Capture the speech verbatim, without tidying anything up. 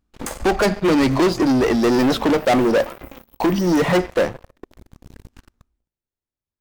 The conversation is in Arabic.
فكك من الجزء اللي, اللي الناس كلها بتعمله ده، كل حته